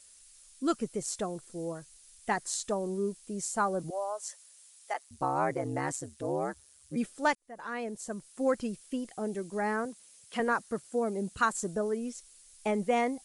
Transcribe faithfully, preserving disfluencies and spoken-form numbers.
Look at this stone floor, that stone roof, these solid walls, that barred and massive door. Reflect that I am some forty feet underground, cannot perform impossibilities, and then